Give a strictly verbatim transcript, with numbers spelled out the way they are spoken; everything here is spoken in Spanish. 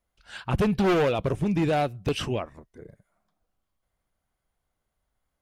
Acentuó la profundidad de su arte.